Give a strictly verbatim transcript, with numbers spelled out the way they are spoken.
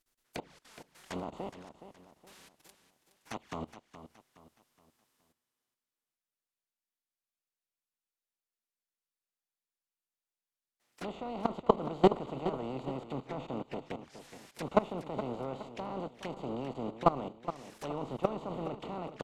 I'll show you how to put the bazooka together using these compression fittings. Compression fittings are a standard fitting used in plumbing. When you want to join something mechanically